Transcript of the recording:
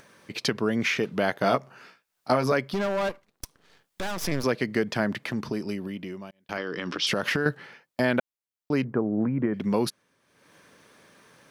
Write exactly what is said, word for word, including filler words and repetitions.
to bring shit back up, I was like, you know what? Now seems like a good time to completely redo my entire infrastructure. And I deleted most